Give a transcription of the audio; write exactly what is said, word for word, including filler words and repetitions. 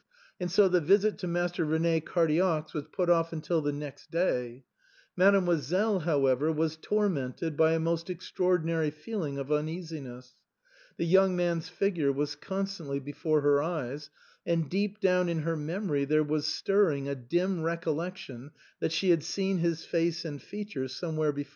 And so the visit to Master René Cardiac's was put off until the next day. Mademoiselle, however, was tormented by a most extraordinary feeling of uneasiness. The young man's figure was constantly before her eyes, and deep down in her memory there was stirring a dim recollection that she had seen his face and features somewhere before.